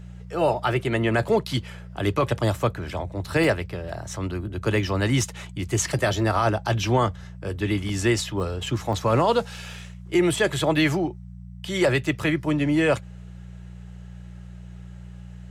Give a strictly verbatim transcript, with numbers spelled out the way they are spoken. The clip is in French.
Or, avec Emmanuel Macron, qui, à l'époque, la première fois que je l'ai rencontré, avec euh, un certain nombre de, de collègues journalistes, il était secrétaire général adjoint euh, de l'Élysée sous, euh, sous François Hollande. Et je me souviens que ce rendez-vous, qui avait été prévu pour une demi-heure,